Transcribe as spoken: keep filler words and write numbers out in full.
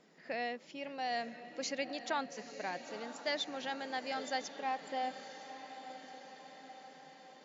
firmy pośredniczących w pracy, więc też możemy nawiązać pracę